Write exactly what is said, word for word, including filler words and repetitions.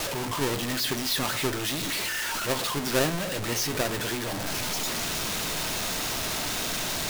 au cours d'une expédition archéologique, Lord Ruthven est blessé par des brigands.